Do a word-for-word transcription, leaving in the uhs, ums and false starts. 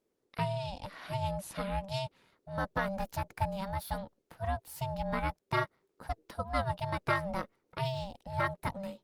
ꯑꯩ ꯍꯌꯦꯡ ꯁꯍꯔꯒꯤ ꯃꯄꯥꯟꯗ ꯆꯠꯀꯅꯤ ꯑꯃꯁꯨꯡ ꯐꯨꯔꯨꯞꯁꯤꯡꯒꯤ ꯃꯔꯛꯇ ꯈꯨꯠ ꯊꯣꯛꯅꯕꯒꯤ ꯃꯇꯥꯡꯗ ꯑꯩ ꯂꯥꯡꯇꯛꯅꯩ꯫